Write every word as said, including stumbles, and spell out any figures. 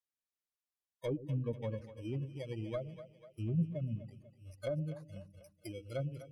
Hoy tengo por experiencia averiguada que únicamente los grandes gentes y los grandes